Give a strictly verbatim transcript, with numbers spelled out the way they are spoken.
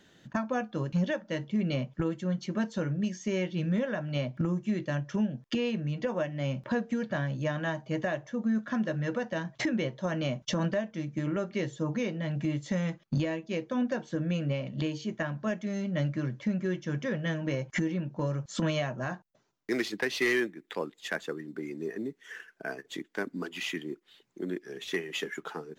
학발도 대럽다 뒤네 로존 집어처럼 믹스에 리뮤람네 로규단 중 게이 민저원네 팝규단 양나 대다 투구 감다 메바다 튠베 토네 정다 두규 롭제 속에 능규천 이야기 동답수 민네 레시단 버드 능규 튠규 조주 능베 규림고 송야라 English ta sheyu tol cha cha bin be ni ani chikta majishiri ni sheyu sheyu kan